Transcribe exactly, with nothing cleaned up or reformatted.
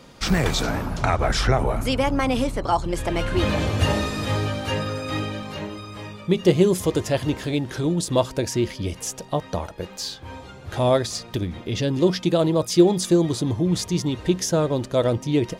Schnell sein, aber schlauer. Sie werden meine Hilfe brauchen, Mister McQueen. Mit der Hilfe der Technikerin Cruz macht er sich jetzt an die Arbeit. Cars drei ist ein lustiger Animationsfilm aus dem Haus Disney Pixar und garantiert